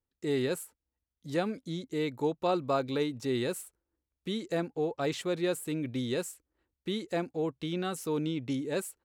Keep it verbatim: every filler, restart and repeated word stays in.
as, MEA Gopal Baglay JS, PMO Aishwarya Singh DS, PMO Tina Sony DS